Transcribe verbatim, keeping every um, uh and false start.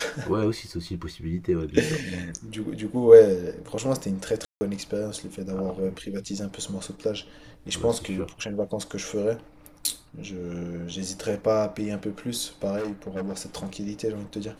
Ouais, aussi, c'est aussi une possibilité, ouais, bien sûr. Du coup, du coup, ouais, franchement, c'était une très très bonne expérience le fait d'avoir euh, privatisé un peu ce morceau de plage. Et je Ouais, pense c'est que les sûr. prochaines vacances que je ferai, je j'hésiterai pas à payer un peu plus, pareil, pour avoir cette tranquillité, j'ai envie de te dire.